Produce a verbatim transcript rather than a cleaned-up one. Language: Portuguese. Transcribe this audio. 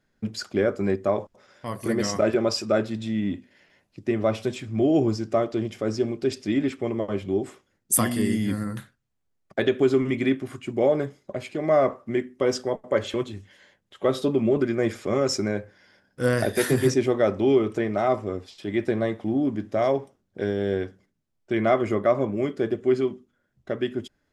de bicicleta, né, e tal. Ó, que Aqui na minha legal. cidade é uma cidade de que tem bastante morros e tal, então a gente fazia muitas trilhas quando mais novo. Saquei. E Aham. aí depois eu migrei pro futebol, né? Acho que é uma meio que parece que é uma paixão de, de quase todo mundo ali na infância, né? É. Até tentei ser jogador, eu treinava, cheguei a treinar em clube e tal. É, treinava, jogava muito, aí depois eu acabei que eu